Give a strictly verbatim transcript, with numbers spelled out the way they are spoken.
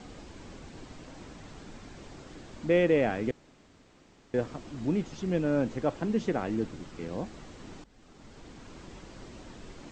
네네, 알겠습니다. 문의 주시면은 제가 반드시 알려드릴게요.